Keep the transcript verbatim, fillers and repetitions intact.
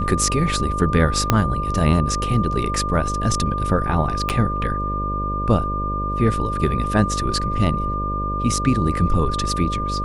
could scarcely forbear smiling at Diana's candidly expressed estimate of her ally's character. But, fearful of giving offense to his companion, he speedily composed his features.